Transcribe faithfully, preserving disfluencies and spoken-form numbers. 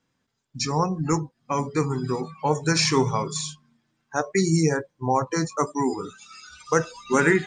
John looked out the window of the show house, happy he had mortgage approval, but worried